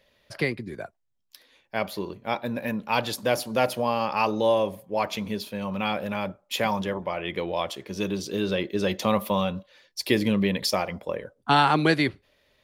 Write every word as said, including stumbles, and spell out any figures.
Kane can do that. Absolutely. I, and, and I just, that's, that's why I love watching his film, and I, and I challenge everybody to go watch it, because it is, it is a, is a ton of fun. This kid's going to be an exciting player. Uh, I'm with you.